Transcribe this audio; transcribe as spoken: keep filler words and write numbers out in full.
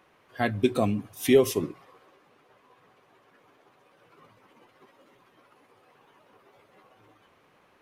had become fearful.